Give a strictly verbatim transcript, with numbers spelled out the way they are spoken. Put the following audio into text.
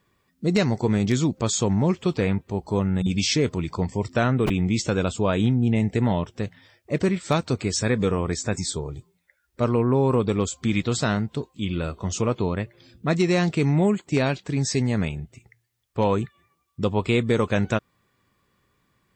Vediamo come Gesù passò molto tempo con i discepoli, confortandoli in vista della sua imminente morte e per il fatto che sarebbero restati soli. Parlò loro dello Spirito Santo, il Consolatore, ma diede anche molti altri insegnamenti. Poi, dopo che ebbero cantato